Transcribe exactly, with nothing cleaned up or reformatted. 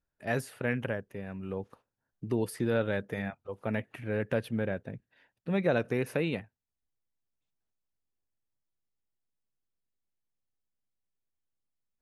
As friend रहते हैं हम लोग, दोस्ती तरह रहते हैं हम लोग, कनेक्टेड रहते, टच में रहते हैं। तुम्हें क्या लगता है, ये सही है?